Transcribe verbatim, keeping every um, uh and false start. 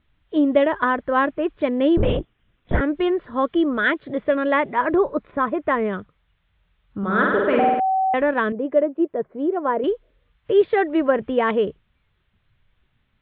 ईंदड़ आर्तवार ते चेन्नई में चैंपियंस हॉकी मैच ॾिसण लाइ ॾाढो उत्साहित आहियां। मां त पंहिंजड़ रांदीगर जी तस्वीर वारी टी-शर्ट बि वरिती आहे।